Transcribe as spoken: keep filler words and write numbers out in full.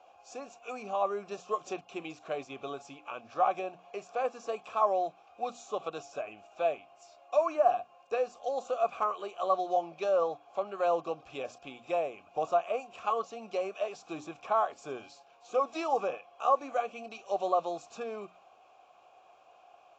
Since Ueharu disrupted Kimmy's crazy ability and dragon, it's fair to say Carol would suffer the same fate. Oh yeah, there's also apparently a level one girl from the Railgun P S P game, but I ain't counting game exclusive characters, so deal with it. I'll be ranking the other levels too,